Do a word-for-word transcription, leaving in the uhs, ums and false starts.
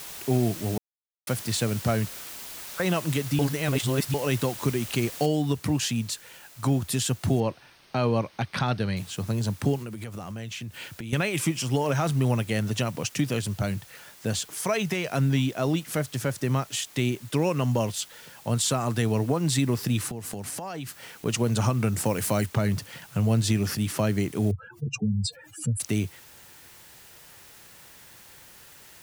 Oh, well, fifty-seven pounds. Sign up and get deals at lottery dot co dot U K. All the proceeds go to support our academy. So I think it's important that we give that a mention. But United Futures Lottery has been won again. The jackpot's two thousand pounds this Friday, and the Elite fifty fifty match day draw numbers on Saturday were one zero three four four five, which wins one hundred forty-five pounds, and one zero three five eight zero, which wins fifty